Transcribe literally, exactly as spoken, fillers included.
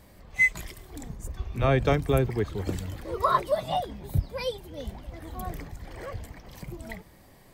No, don't blow the whistle, Heather.